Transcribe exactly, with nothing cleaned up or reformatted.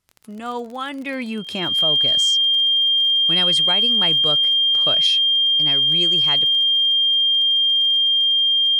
No wonder you can't focus. When I was writing my book, Push, and I really had to